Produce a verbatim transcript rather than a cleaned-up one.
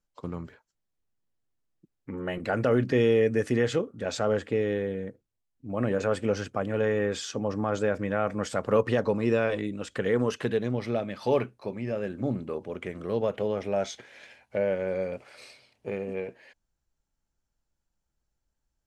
Colombia. Me encanta oírte decir eso. Ya sabes que, bueno, ya sabes que los españoles somos más de admirar nuestra propia comida y nos creemos que tenemos la mejor comida del mundo, porque engloba todas las eh, eh,